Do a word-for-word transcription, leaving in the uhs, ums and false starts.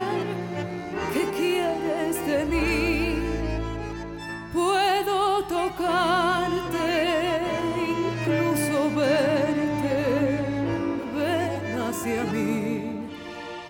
¿Qué quieres de mí? Puedo tocarte, incluso verte. Ven hacia mí.